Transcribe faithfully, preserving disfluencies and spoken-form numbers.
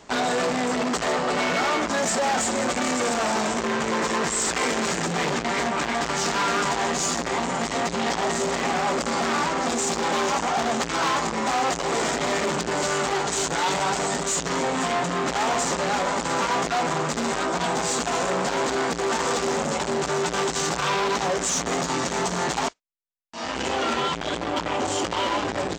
I'm just asking you